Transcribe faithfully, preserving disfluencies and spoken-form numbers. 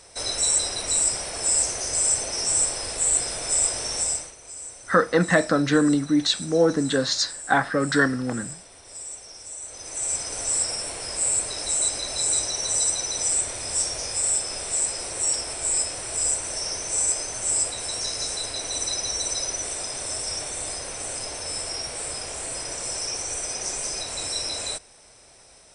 Her impact on Germany reached more than just Afro-German women.